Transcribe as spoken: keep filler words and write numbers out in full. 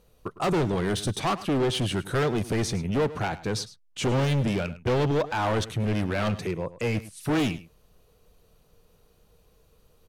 For other lawyers to talk through issues you're currently facing in your practice, join the Unbillable Hours Community Roundtable, a free